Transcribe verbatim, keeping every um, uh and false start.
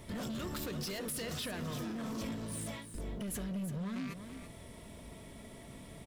Look for Jet Set Travel. There's only one